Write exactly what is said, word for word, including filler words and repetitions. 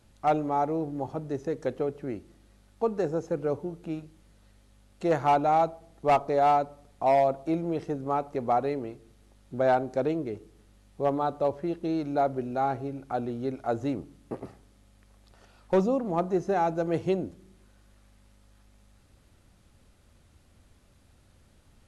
अल-मारूफ मुहद्दिस कचौचवी क़ुद्दस सिर्रहू की के हालात, वाक़यात और इल्मी खिदमात के बारे में बयान करेंगे। वमा तौफ़ीक़ी इल्ला बिल्लाहिल अलिय्यिल अज़ीम। हुज़ूर मुहद्दिस आज़म हिंद